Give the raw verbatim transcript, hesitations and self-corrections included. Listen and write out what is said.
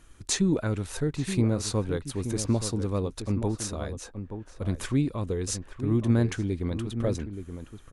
Two out of thirty female subjects was this muscle developed on both sides, but in three others the rudimentary ligament was present.